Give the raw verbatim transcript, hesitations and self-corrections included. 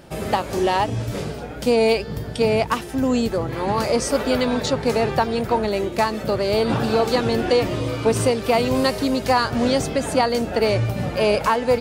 Espectacular que, que ha fluido, ¿no? Eso tiene mucho que ver también con el encanto de él y obviamente pues el que hay una química muy especial entre eh, Albert